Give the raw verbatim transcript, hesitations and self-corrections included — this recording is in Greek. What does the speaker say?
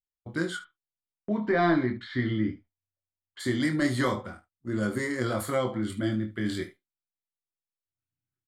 ούτε άλλοι ψηλοί. Ψηλοί με γιώτα, δηλαδή ελαφρά οπλισμένοι πεζοί.